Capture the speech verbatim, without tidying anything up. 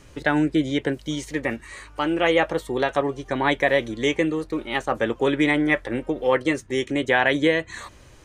चाहूँगी कि ये फिल्म तीसरे दिन पंद्रह या फिर सोलह करोड़ की कमाई करेगी, लेकिन दोस्तों ऐसा बिल्कुल भी नहीं है। फिल्म को ऑडियंस देखने जा रही है